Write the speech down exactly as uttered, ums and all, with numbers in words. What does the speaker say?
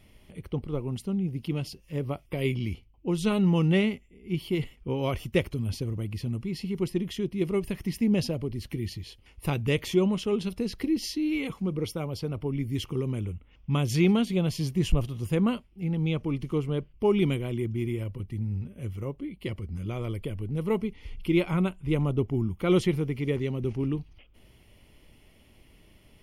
Εκ των πρωταγωνιστών η δική μας Εύα Καηλή. Ο Ζαν Μονέ, είχε, ο αρχιτέκτονας της Ευρωπαϊκής Ενοποίησης, είχε υποστηρίξει ότι η Ευρώπη θα χτιστεί μέσα από τις κρίσεις. Θα αντέξει όμως όλες αυτές τις κρίσεις ή έχουμε μπροστά μας ένα πολύ δύσκολο μέλλον? Μαζί μας για να συζητήσουμε αυτό το θέμα είναι μια πολιτικός με πολύ μεγάλη εμπειρία από την Ευρώπη και από την Ελλάδα αλλά και από την Ευρώπη, η κυρία Άννα Διαμαντοπούλου. Καλώς ήρθατε, κυρία Διαμαντοπούλου.